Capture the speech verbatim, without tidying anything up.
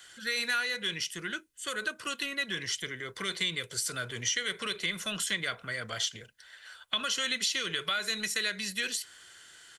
R N A'ya dönüştürülüp sonra da proteine dönüştürülüyor. Protein yapısına dönüşüyor ve protein fonksiyon yapmaya başlıyor. Ama şöyle bir şey oluyor. Bazen mesela biz diyoruz